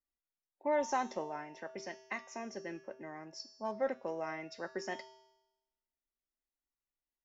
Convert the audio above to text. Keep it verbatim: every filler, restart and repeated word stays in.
Horizontal lines represent axons of input neurons, while vertical lines represent